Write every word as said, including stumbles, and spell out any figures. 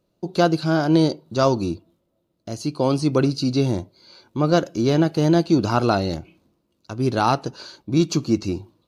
تو کیا دکھانے جاؤ گی؟ ایسی کون سی بڑی چیزیں ہیں، مگر یہ نہ کہنا کہ ادھار لائے ہیں۔ ابھی رات بیت چکی تھی،